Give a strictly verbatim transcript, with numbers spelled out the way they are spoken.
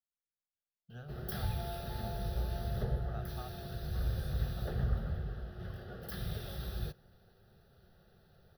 人文教育是一种乌兰巴托的